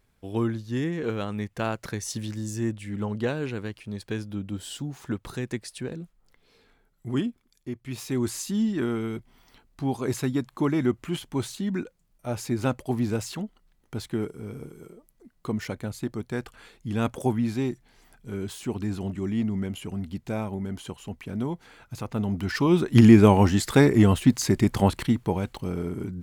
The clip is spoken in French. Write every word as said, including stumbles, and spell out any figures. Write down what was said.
relier, heu, un état très civilisé du langage avec une espèce de de souffle prétextuel? Oui, et puis c'est aussi, heu, pour essayer de coller le plus possible à ses improvisations parce que, heu, comme chacun sait peut-être, il a improvisé, heu, sur des ondiolines ou même sur une guitare ou même sur son piano, un certain nombre de choses. Il les a enregistrées et ensuite c'était transcrit pour être, heu,